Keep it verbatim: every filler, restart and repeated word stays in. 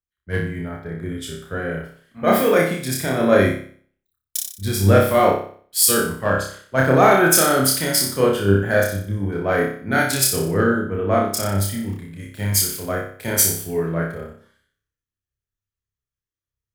maybe you're not that good at your craft. Mm-hmm. But I feel like he just kind of like just left out certain parts. Like a lot of the times cancel culture has to do with like not just a word, but a lot of times people can get cancer for like canceled for like a